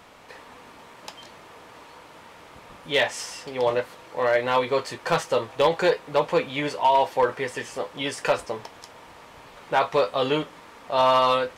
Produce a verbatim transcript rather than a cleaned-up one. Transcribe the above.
Yes, you want to. All right, now we go to custom. Don't put don't put use all for the P S six. Use custom. Now put alert uh